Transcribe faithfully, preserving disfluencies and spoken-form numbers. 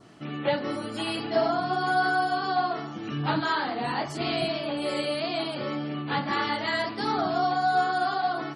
प्रभु जी तो हमारा छे